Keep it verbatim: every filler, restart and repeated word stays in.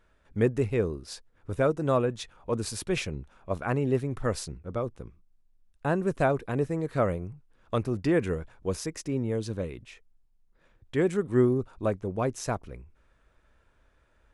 mid the hills, without the knowledge or the suspicion of any living person about them, and without anything occurring until Deirdre was sixteen years of age. Deirdre grew like the white sapling.